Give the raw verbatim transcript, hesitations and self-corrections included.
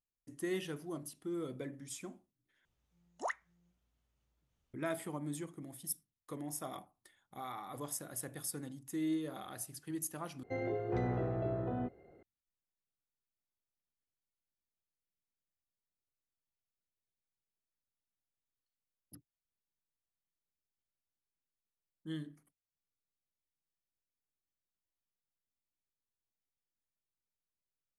C'était, j'avoue, un petit peu euh, balbutiant. Là, à fur et à mesure que mon fils commence à, à avoir sa, sa personnalité, à, à s'exprimer, et cetera, je me... Hmm.